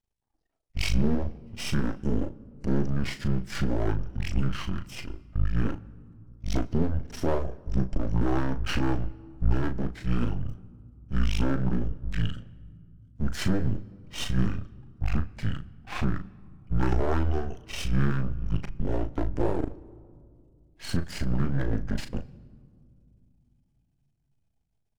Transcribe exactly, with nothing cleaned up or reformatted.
Все серпо повністю чвань знищується. Є. Закон два виправляє чем небо т'єн і землю ті. У цьому сєнь житті ши. Негайна сєнь відплата бау. Суть сумлінного доступу.